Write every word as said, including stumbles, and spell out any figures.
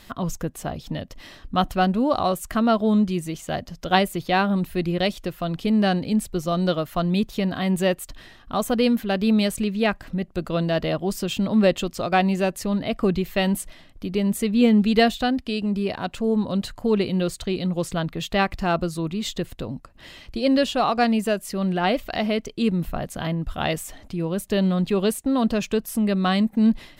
ausgezeichnet. Matwandu aus Kamerun, die sich seit dreißig Jahren für die Rechte von Kindern, insbesondere von Mädchen, einsetzt. Außerdem Wladimir Sliwiak, Mitbegründer der russischen Umweltschutzorganisation Eco-Defense, die den zivilen Widerstand gegen die Atom- und Kohleindustrie in Russland gestärkt habe, so die Stiftung. Die indische Organisation LIFE erhält ebenfalls einen Preis. Die Juristinnen und Juristen unterstützen Gemeinden,